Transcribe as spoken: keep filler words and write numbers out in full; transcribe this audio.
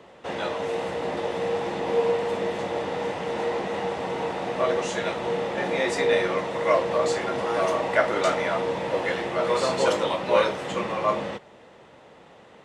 Joo. Oliko siinä? Ei, ei siinä ei ollut rautaa siinä tota, käpylän ja kokelin välissä. Tuota on postella tuolla.